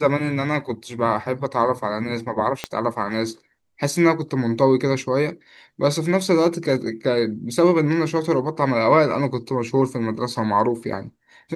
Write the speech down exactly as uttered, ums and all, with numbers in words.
زمان ان انا كنتش بحب اتعرف على ناس، ما بعرفش اتعرف على ناس. حاسس ان انا كنت منطوي كده شويه. بس في نفس الوقت كان كان بسبب ان انا شاطر وبطلع من الاوائل، انا كنت مشهور في المدرسه ومعروف يعني.